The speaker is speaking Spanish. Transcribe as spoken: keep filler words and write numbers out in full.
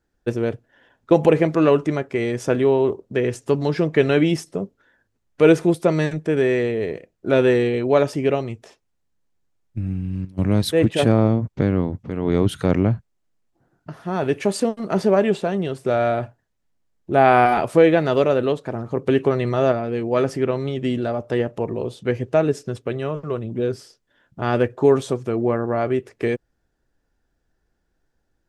puedes ver. Como por ejemplo la última que salió de stop motion que no he visto, pero es justamente de la de Wallace y Gromit. Mm, no lo he De hecho, escuchado, pero, pero voy a buscarla. ajá, de hecho hace un- hace varios años la, la fue ganadora del Oscar a mejor película animada, la de Wallace y Gromit y la batalla por los vegetales en español o en inglés, ah, The Curse of the Were Rabbit, que